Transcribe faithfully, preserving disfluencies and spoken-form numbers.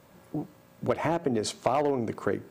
what happened is, following the Craig